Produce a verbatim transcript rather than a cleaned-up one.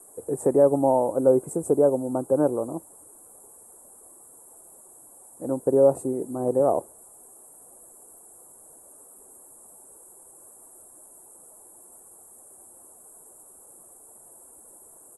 sería como, lo difícil sería como mantenerlo, ¿no? En un periodo así más elevado.